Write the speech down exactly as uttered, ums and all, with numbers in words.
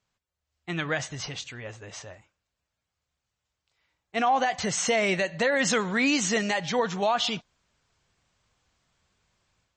And the rest is history, as they say. And all that to say that there is a reason that George Washington